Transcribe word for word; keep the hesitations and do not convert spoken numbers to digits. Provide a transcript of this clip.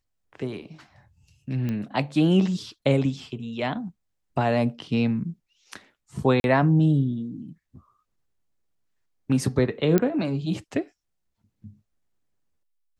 Este, mm, ¿a quién elig- elegiría para que fuera mi, mi superhéroe, me dijiste?